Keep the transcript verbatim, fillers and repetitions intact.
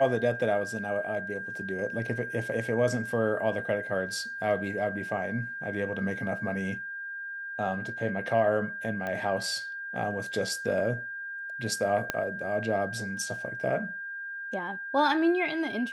all the debt that I was in, I would, I'd be able to do it. Like if it, if if it wasn't for all the credit cards, I would be I would be fine. I'd be able to make enough money um to pay my car and my house uh, with just the just the, uh, the odd jobs and stuff like that. Yeah. Well, I mean, you're in the